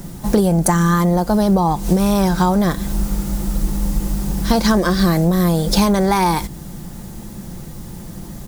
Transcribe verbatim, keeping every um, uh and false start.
เปลี่ยนจานแล้วก็ไปบอกแม่เขาน่ะให้ทำอาหารใหม่แค่นั้นแหละ